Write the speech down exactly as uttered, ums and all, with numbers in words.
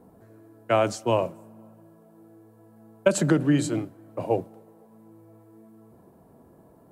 God's love. That's a good reason to hope.